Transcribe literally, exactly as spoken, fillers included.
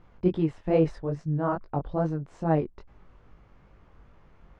Dickie's face was not a pleasant sight.